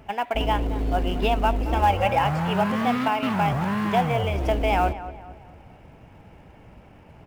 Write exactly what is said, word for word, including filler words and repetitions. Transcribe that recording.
करना पड़ेगा और गेम वापस हमारी गाड़ी आ चुकी है, वापस हम पार्किंग पर जल्द जल्दी चलते हैं और